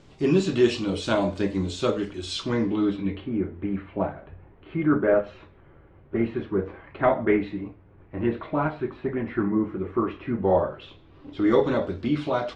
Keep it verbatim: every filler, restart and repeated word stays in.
In this edition of Sound Thinking, the subject is swing blues in the key of B flat. Keter Betts, bassist with Count Basie, and his classic signature move for the first two bars. So we open up with B flat